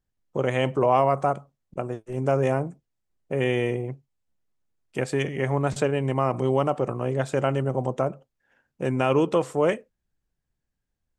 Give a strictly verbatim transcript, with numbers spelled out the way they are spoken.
Por ejemplo, Avatar, la leyenda de Aang, eh, que, sí, que es una serie animada muy buena, pero no llega a ser anime como tal. El Naruto fue